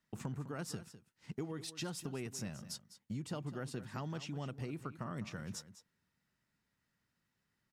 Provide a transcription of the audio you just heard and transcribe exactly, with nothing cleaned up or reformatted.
from Progressive. It works just the way it sounds. You tell Progressive how much you want to pay for car insurance,